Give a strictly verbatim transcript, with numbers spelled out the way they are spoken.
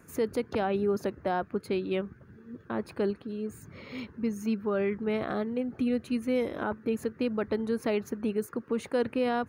इससे अच्छा क्या ही हो सकता है, आपको चाहिए आजकल की इस बिज़ी वर्ल्ड में। एंड इन तीनों चीज़ें आप देख सकते हैं, बटन जो साइड से दिखे इसको पुश करके आप